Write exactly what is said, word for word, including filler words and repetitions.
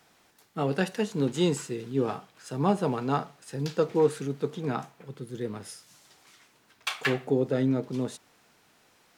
私たちの人生にはさまざまな選択をする時が訪れます。高校、大学の